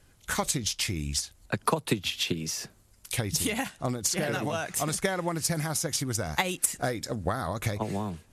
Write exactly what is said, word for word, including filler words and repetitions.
Cottage cheese. A cottage cheese. Katie. Yeah. On a scale, yeah, that of, one, works. On a scale of one to ten, how sexy was that? Eight. Eight. Oh, wow, okay. Oh, wow.